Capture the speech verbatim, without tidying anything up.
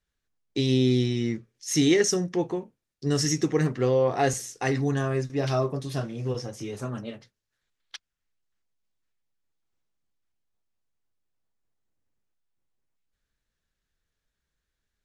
Y sí, eso un poco. No sé si tú, por ejemplo, has alguna vez viajado con tus amigos así de esa manera.